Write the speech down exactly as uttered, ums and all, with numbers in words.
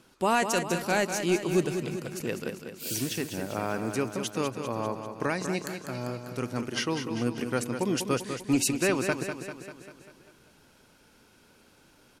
Пать, отдыхать и выдохнем как следует. Замечательно. А, но дело в том, что а, праздник, а, который к нам пришел, мы прекрасно помним, что не всегда его так...